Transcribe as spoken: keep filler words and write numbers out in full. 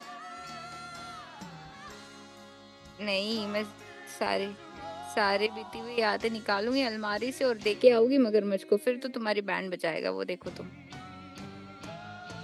नहीं, मैं सारे सारे बीती हुई यादें निकालूँगी अलमारी से और देके आऊँगी मगरमच्छ को, फिर तो तुम्हारी बैंड बजाएगा वो देखो तुम।